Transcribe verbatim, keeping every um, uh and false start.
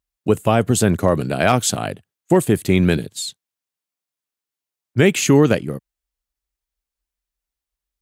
with five percent carbon dioxide for fifteen minutes. Make sure that your